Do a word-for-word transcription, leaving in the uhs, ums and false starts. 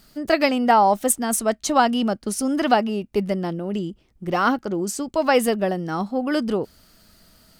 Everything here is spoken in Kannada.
ಯಂತ್ರಗಳಿಂದ ಆಫೀಸ್‌ನ ಸ್ವಚ್ಛವಾಗಿ ಮತ್ತು ಸುಂದರವಾಗಿ ಇಟ್ಟಿದ್ದನ್ನ ನೋಡಿ ಗ್ರಾಹಕರು ಸೂಪರ್ವೈಸರ್‌ಗಳನ್ನ ಹೊಗಳಿದ್ರು.